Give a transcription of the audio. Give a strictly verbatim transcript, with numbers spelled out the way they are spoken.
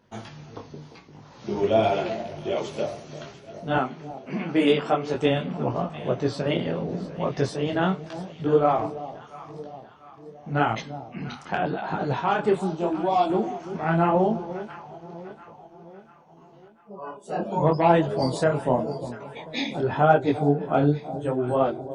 أولاها يا أستاذ. نعم بخمسة وتسعين وتسعين دولار. نعم الهاتف الجوال معناه موبايل فون سيل فون. الهاتف الجوال